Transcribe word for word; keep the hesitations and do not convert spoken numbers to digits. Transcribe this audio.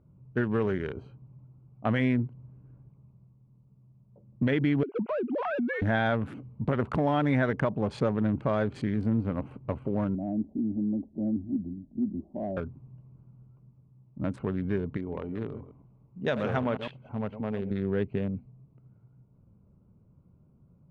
It really is. I mean, maybe with the have, but if Kalani had a couple of seven and five seasons and a, a four and nine season mixed in, he'd be, he'd be fired. And that's what he did at B Y U. Yeah, but how much how much money do you rake in